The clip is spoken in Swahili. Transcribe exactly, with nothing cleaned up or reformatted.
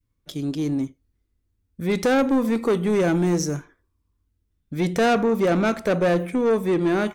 kingine. Vitabu viko juu ya meza. Vitabu vya maktaba ya chuo vimeachwa